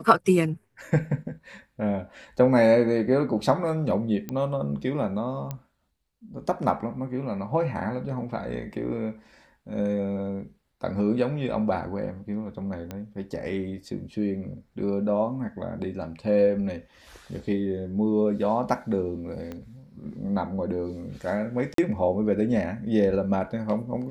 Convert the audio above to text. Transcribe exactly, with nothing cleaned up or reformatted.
Gạo tiền. Ờ, trong này thì cái cuộc sống nó nhộn nhịp, nó nó kiểu là nó nó tấp nập lắm, nó kiểu là nó hối hả lắm chứ không phải kiểu ờ, tận hưởng giống như ông bà của em, kiểu là trong này nó phải chạy thường xuyên đưa đón hoặc là đi làm thêm này, nhiều khi mưa gió tắc đường rồi nằm ngoài đường cả mấy tiếng đồng hồ mới về tới nhà, về là mệt không không